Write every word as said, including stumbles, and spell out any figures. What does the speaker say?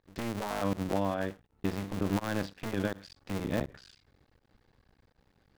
dy on y is equal to minus p of x dx.